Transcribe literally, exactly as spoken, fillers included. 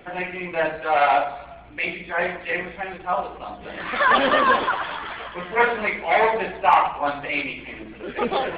thinking that uh, maybe Jay was trying to tell us something. But fortunately, all of this stopped once Amy came into the picture.